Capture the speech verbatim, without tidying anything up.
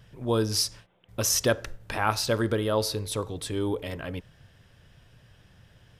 was a step past everybody else in Circle two, and I mean,